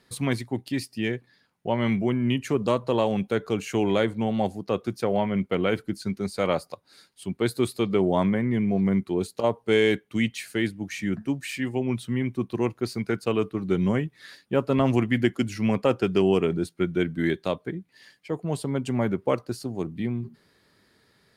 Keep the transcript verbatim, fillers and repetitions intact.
Să mai zic o chestie, oameni buni, niciodată la un Tackle Show live nu am avut atâția oameni pe live cât sunt în seara asta. Sunt peste o sută de oameni în momentul ăsta pe Twitch, Facebook și YouTube și vă mulțumim tuturor că sunteți alături de noi. Iată, n-am vorbit decât jumătate de oră despre derbiul etapei și acum o să mergem mai departe să vorbim